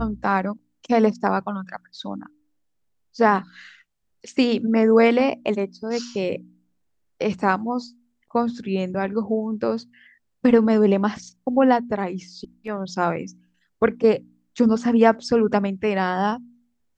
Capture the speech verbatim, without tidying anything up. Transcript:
contaron que él estaba con otra persona. O sea, sí, me duele el hecho de que estábamos construyendo algo juntos, pero me duele más como la traición, ¿sabes? Porque yo no sabía absolutamente nada